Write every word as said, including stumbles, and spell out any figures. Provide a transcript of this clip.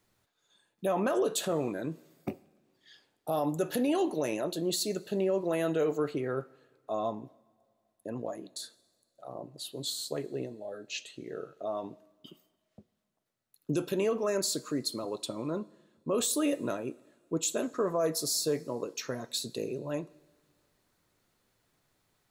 Now, melatonin, um, the pineal gland, and you see the pineal gland over here um, in white. Um, this one's slightly enlarged here. Um, the pineal gland secretes melatonin, mostly at night, which then provides a signal that tracks daylight.